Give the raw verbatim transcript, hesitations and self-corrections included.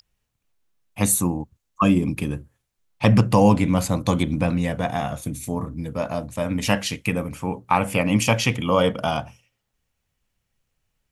تحسه قيم كده. بحب الطواجن مثلا، طاجن بامية بقى في الفرن بقى، فاهم، مشكشك كده من فوق، عارف يعني ايه مشكشك؟ اللي هو يبقى